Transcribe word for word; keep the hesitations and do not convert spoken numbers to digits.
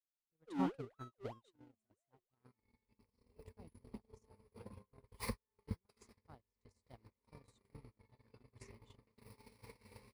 We were talking unconventionally as I sat down. We tried to let the sunfire burst. It did not suffice to stem a full stream of the conversation.